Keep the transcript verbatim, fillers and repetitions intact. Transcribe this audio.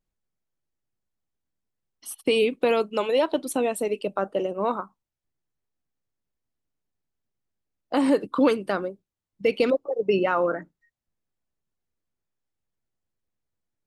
Sí, pero no me digas que tú sabías hacer y que pastel en hoja. Cuéntame, ¿de qué me perdí ahora?